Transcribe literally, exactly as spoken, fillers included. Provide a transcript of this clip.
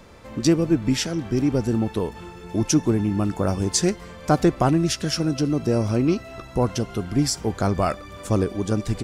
যেভাবে বিশাল বেড়িবাঁধের মতো উঁচু করে নির্মাণ করা হয়েছে তাতে পানি নিষ্কাশনের জন্য দেওয়া হয়নি পর্যাপ্ত ব্রিজ ও কালভার্ট, ফলে উজান থেকে